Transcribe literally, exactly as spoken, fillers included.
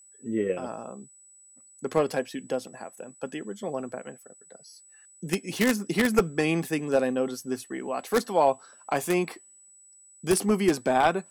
Yeah. Um, the prototype suit doesn't have them, but the original one in Batman Forever does. The, here's here's the main thing that I noticed this rewatch. First of all, I think this movie is bad